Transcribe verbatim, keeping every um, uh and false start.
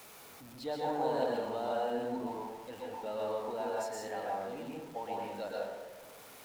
Ya con la derrumbada del muro, el jugador puede acceder a la Babylon oriental.